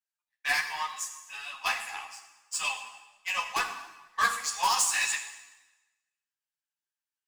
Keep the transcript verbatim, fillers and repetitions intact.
back on the White House. So, you know, what Murphy's Law says, if